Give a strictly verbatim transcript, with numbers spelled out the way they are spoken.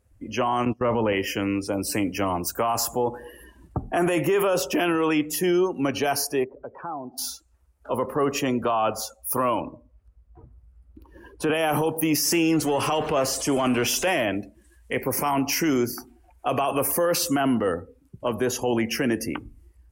John's Revelations and Saint John's Gospel. And they give us generally two majestic accounts of approaching God's throne. Today, I hope these scenes will help us to understand a profound truth about the first member of this Holy Trinity,